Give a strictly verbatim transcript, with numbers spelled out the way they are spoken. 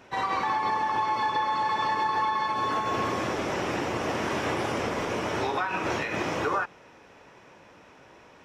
五番線ドア